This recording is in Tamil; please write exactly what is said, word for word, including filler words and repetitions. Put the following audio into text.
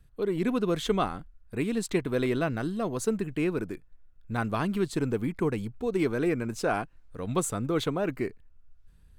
ஒரு இருபது வருஷமா ரியல் எஸ்டேட் விலையெல்லாம் நல்லா ஒசந்துகிட்டே வருது. நான் வாங்கி வச்சிருந்த வீட்டோட இப்போதைய விலைய நெனச்சா ரொம்ப சந்தோஷமா இருக்கு.